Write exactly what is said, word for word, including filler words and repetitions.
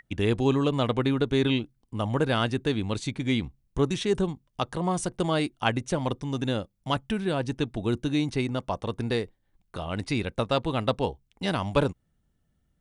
ഇതേപോലുള്ള നടപടിയുടെ പേരിൽ നമ്മുടെ രാജ്യത്തെ വിമർശിക്കുകയും പ്രതിഷേധം അക്രമാസക്തമായി അടിച്ചമർത്തുന്നതിന് മറ്റൊരു രാജ്യത്തെ പുകഴ്ത്തുകയും ചെയ്യുന്ന പത്രത്തിന്റെ കാണിച്ച ഇരട്ടത്താപ്പ് കണ്ടപ്പോ ഞാൻ അമ്പരന്നു.